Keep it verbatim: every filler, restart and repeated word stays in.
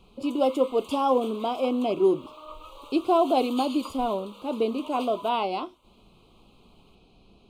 Tidwa chopo town ma en Nairobi. Ikawo gari madhi town ka bendi kalo dhaya